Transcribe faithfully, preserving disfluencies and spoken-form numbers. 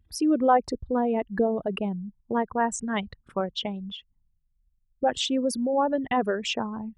She would like to play at Go again, like last night, for a change. But she was more than ever shy.